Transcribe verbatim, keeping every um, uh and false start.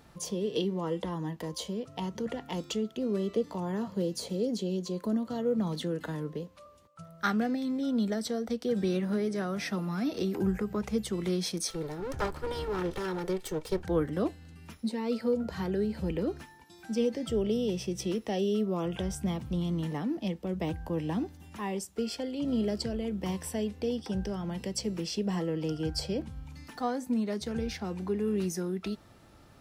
এই ওয়ালটা আমার কাছে এতটা অ্যাট্রাক্টিভ ওয়েতে করা হয়েছে যে যে কোনো কারো নজর কাড়বে। আমরা মেইনলি নীলাচল থেকে বের হয়ে যাওয়ার সময় এই উল্টো পথে চলে এসেছিলাম, তখন এই ওয়ালটা আমাদের চোখে পড়লো। যাই হোক, ভালোই হলো, যেহেতু চলেই এসেছি তাই এই ওয়ালটা স্ন্যাপ নিয়ে নিলাম, এরপর ব্যাক করলাম। আর স্পেশালি নীলাচলের ব্যাক সাইডটাই কিন্তু আমার কাছে বেশি ভালো লেগেছে, কজ নীলাচলের সবগুলো রিসোর্টই